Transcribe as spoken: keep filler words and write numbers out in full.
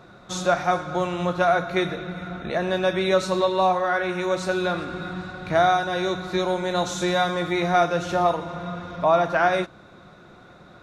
مستحب متأكد، لأن النبي صلى الله عليه وسلم كان يكثر من الصيام في هذا الشهر. قالت عائشة